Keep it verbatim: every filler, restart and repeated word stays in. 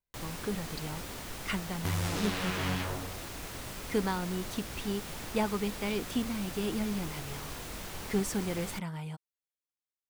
끌어들여 강간한 예후다. 그 마음이 깊이 야곱의 딸 디나에게 열련하며 그 소녀를 사랑하여